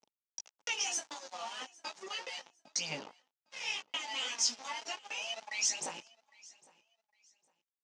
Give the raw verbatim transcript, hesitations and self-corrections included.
Damn. And that's one of the main reasons I